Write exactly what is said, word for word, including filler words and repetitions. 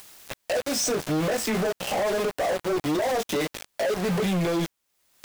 ever since Messi went hard on the foul, lost it, everybody knows